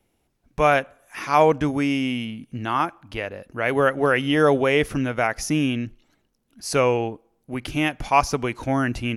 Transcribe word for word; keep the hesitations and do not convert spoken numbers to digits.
But how do we not get it, right? We're we're a year away from the vaccine, so we can't possibly quarantine